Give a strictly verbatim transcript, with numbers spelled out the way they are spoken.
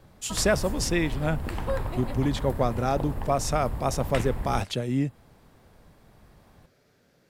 Sucesso a vocês, né? Que o Política ao Quadrado passa, passa a fazer parte aí